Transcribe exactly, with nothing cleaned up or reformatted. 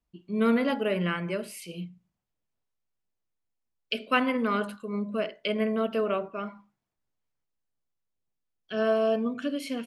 Non è la Groenlandia, o sì? È qua nel nord comunque, è nel nord Europa. Eh, non credo sia la